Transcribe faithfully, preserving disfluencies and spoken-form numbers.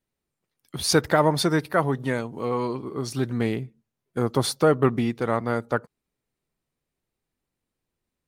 Setkávám se teďka hodně uh, s lidmi, to, to je blbý, teda ne tak